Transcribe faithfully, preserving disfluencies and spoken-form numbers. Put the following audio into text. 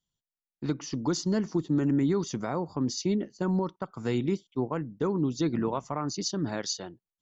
Deg useggas n alef u tmenmiya u sebɛa u xemsin, tamurt taqbaylit tuɣal ddaw n uzaglu afransis amhersan.